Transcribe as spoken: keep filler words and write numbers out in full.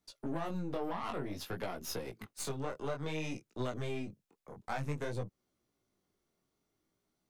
run the lotteries, for God's sake. So let let me let me. I think there's a